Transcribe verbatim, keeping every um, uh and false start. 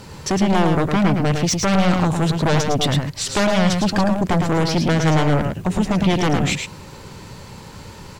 Țările europene, cum ar fi Spania, au fost groaznice. Spania a spus că nu putem folosi bazele lor. Au fost neprietenoși.